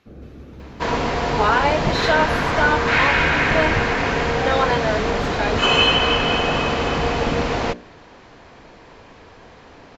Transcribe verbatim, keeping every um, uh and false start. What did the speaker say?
Why the shots stopped after the clip? No one I know was trying to.